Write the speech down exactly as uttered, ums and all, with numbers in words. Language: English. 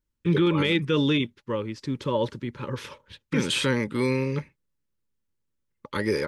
Sengun made the leap, bro. He's too tall to be power forward. Sengun. I get